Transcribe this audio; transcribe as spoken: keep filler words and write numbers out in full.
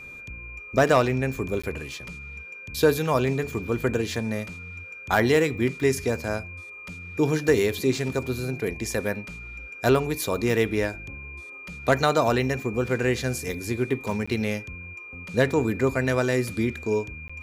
by the All Indian Football Federation. So as you know, All Indian Football Federation ने earlier एक bid place किया था to host the A F C Asian Cup twenty twenty-seven along with Saudi Arabia. But now the All Indian Football Federation's executive committee ने that वो withdraw करने वाला है इस bid को